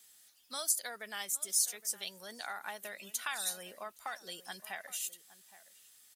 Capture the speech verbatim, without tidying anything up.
Most urbanized districts of England are either entirely or partly unparished.